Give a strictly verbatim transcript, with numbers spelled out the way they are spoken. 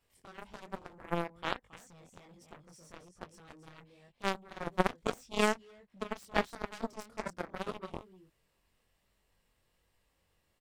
five handle award classes and historical society puts on there. And uh, this year, their special event is called the Railway.